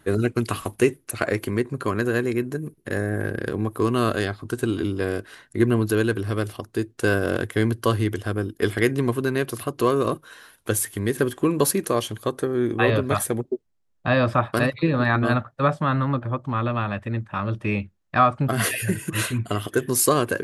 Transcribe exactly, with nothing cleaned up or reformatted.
لان انا كنت حطيت ح- كميه مكونات غاليه جدا، آه ومكرونه يعني، حطيت ال- ال- الجبنه موتزاريلا بالهبل، حطيت آه كريمه طهي بالهبل. الحاجات دي المفروض ان هي بتتحط ورا، اه بس كميتها بتكون بسيطه عشان خاطر برضه ايوه صح. المكسب وكده. ايوه صح، فانا ايه حطيت يعني، انا اه كنت بسمع ان هم بيحطوا معلقه معلقتين، انت عملت ايه؟ اوعى تكون كنت كويسين. انا حطيت نصها